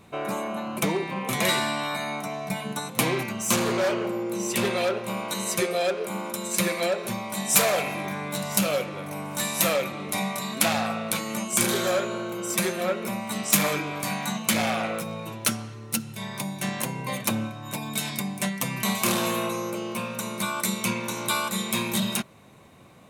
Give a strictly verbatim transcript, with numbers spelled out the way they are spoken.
Do, Ré. Do, Si bémol, Si bémol, Si bémol, Si bémol, Sol, Sol, Sol, La. Si bémol, Si bémol, Sol, La.